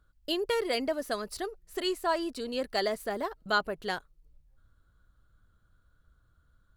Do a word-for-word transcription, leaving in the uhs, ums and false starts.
Inter రెండవ సంవత్సరం Shri Sai junior కళాశాల బాపట్ల.